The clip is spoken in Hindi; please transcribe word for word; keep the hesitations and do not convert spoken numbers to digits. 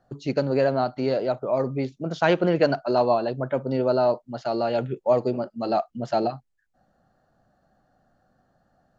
चिकन वगैरह बनाती है या फिर और भी, मतलब शाही पनीर के अलावा लाइक मटर पनीर वाला मसाला या फिर और कोई म- मला मसाला?